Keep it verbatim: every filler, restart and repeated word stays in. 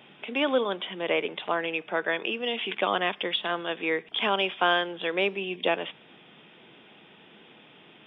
can be a little intimidating to learn a new program, even if you've gone after some of your county funds or maybe you've done a